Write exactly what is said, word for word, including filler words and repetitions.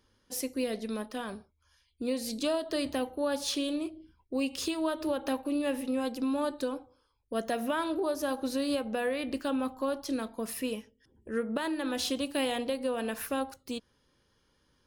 Siku ya Jumatano nyuzi joto itakuwa chini. Wiki watu watakunywa vinywaji moto, watavaa nguo za kuzuia baridi kama koti na kofia. Rubani na mashirika ya ndege wanafaa kuti